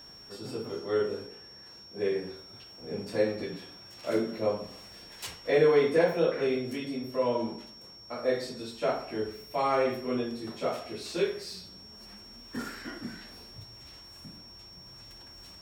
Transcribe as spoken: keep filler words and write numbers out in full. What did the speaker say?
specific word, the, the intended outcome. Anyway, definitely reading from Exodus chapter five going into chapter six.